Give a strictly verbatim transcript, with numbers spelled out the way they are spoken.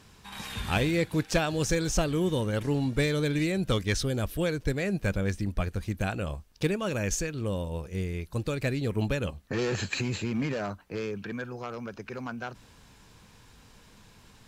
Ahí escuchamos el saludo de Rumbero del Viento que suena fuertemente a través de Impacto Gitano. Queremos agradecerlo eh, con todo el cariño, Rumbero. Eh, sí, sí, mira, eh, en primer lugar, hombre, te quiero mandar